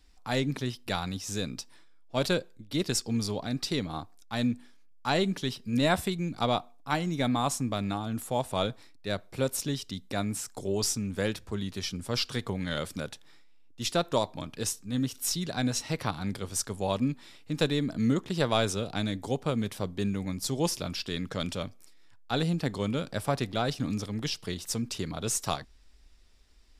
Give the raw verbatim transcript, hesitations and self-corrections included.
eigentlich gar nicht sind. Heute geht es um so ein Thema. Einen eigentlich nervigen, aber einigermaßen banalen Vorfall, der plötzlich die ganz großen weltpolitischen Verstrickungen eröffnet. Die Stadt Dortmund ist nämlich Ziel eines Hackerangriffes geworden, hinter dem möglicherweise eine Gruppe mit Verbindungen zu Russland stehen könnte. Alle Hintergründe erfahrt ihr gleich in unserem Gespräch zum Thema des Tages.